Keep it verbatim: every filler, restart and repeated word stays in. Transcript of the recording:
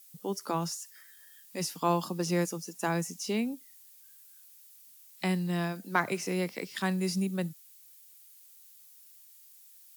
De podcast is vooral gebaseerd op de Tao Te Ching. En, uh, maar ik, ik, ik ga dus niet met